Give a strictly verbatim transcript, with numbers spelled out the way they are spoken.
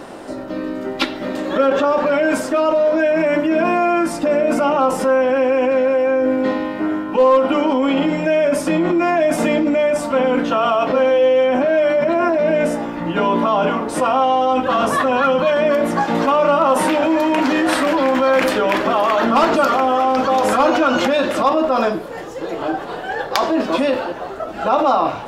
Վերջապես կարող եմ ես քեզ ասել, որ դու իմն ես, իմն ես, իմն ես վերջապես, յոթ հարյուր քսան տասնվեց, քառասուն հիսունվեց, յոթ հարյուր քսան տասնվեց, չէ, ցավը տանեմ, ապեր չէ, լավա,